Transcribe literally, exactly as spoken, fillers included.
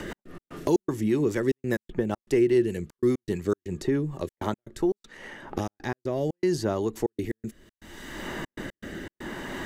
overview of everything that's been updated and improved in version two of Contact Tools. Uh, as always, uh, look forward to hearing from you.